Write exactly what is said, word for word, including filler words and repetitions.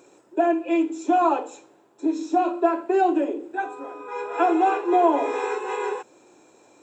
than in charge to shut that building. That's right. A lot more.